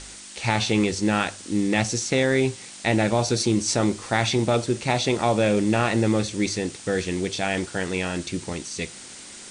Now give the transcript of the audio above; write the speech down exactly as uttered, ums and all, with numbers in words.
caching is not necessary. And I've also seen some crashing bugs with caching, although not in the most recent version, which I am currently on two point six.